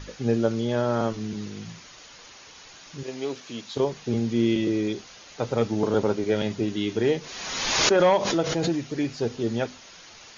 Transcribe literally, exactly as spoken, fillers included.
nella mia, mh, nel mio ufficio, quindi a tradurre praticamente i libri, però la casa editrice che mi ha